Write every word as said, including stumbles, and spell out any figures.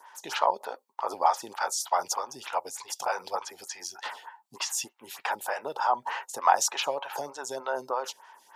geschaut, also war es jedenfalls zweiundzwanzig, ich glaube jetzt nicht dreiundzwanzig, wird sich nicht signifikant verändert haben, ist der meistgeschaute Fernsehsender in Deutschland.